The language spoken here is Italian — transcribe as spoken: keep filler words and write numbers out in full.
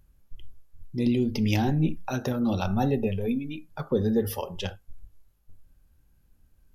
Negli ultimi anni alternò la maglia del Rimini a quella del Foggia.